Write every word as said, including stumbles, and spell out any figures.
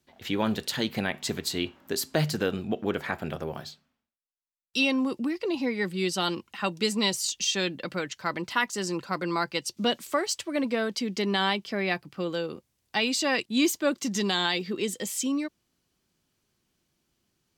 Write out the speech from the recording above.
if you undertake an activity that's better than what would have happened otherwise. Ian, we're going to hear your views on how business should approach carbon taxes and carbon markets. But first, we're going to go to Denai Kyriakopoulou. Aisha, you spoke to Denai, who is a senior